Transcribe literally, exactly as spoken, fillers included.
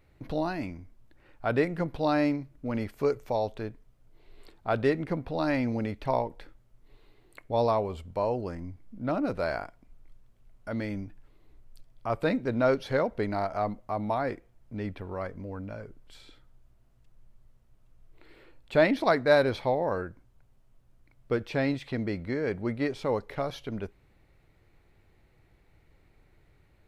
complain. I didn't complain when he foot faulted. I didn't complain when he talked while I was bowling. None of that. I mean, I think the notes helping. I, I, I might need to write more notes. Change like that is hard, but change can be good. We get so accustomed to